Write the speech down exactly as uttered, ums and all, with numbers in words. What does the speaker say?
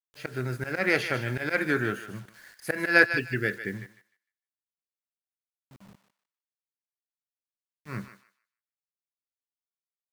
yaşadığınız neler yaşanıyor, neler görüyorsun? Sen neler tecrübe ettin? Hı.